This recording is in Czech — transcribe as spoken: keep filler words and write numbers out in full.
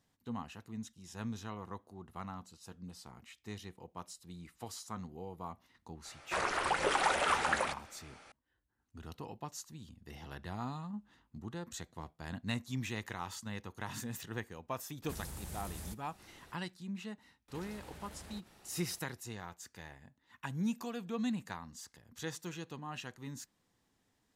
Tomáš Akvinský zemřel roku dvanáct set sedmdesát čtyři v opatství Fossa Nuova, kousíček. Kdo to opatství vyhledá, bude překvapen, ne tím, že je krásné, je to krásné středověké opatství, to tak v Itálii bývá, ale tím, že to je opatství cisterciácké a nikoliv dominikánské, přestože Tomáš Akvinský